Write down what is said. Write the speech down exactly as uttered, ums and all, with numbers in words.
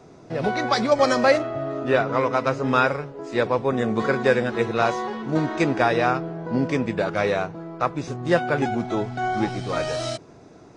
Ya, mungkin Pak Jiwa mau nambahin? Ya, kalau kata Semar, siapapun yang bekerja dengan ikhlas, mungkin kaya, mungkin tidak kaya, tapi setiap kali butuh, duit itu ada.